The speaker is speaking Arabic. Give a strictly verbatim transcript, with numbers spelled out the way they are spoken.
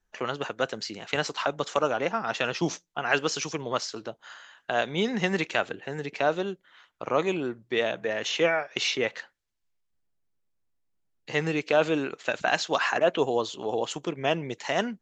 وناس بحبها تمثيل، يعني في ناس تحب اتفرج عليها عشان اشوف، انا عايز بس اشوف الممثل ده. آه مين؟ هنري كافيل. هنري كافيل الراجل بيشع الشياكه. هنري كافيل في اسوأ حالاته وهو وهو سوبرمان متهان